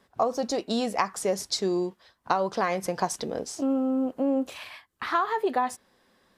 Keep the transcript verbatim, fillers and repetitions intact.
also to ease access to our clients and customers. Mm-hmm. How have you guys